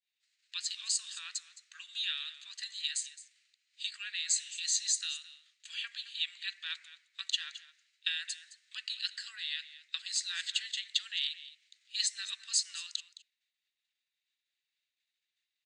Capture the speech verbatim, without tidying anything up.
but he also had Blue Mia for ten years. He credits his sister for helping him get back on track and making a career of his life-changing journey. He is now a personal